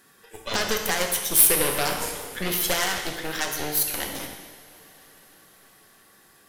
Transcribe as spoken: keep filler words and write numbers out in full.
Pas de tête qui s'éleva, plus fière et plus radieuse que la mienne.